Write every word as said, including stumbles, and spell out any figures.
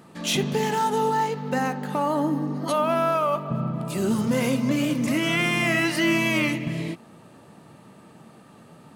Chipping all the way back home. Oh, you make me dizzy.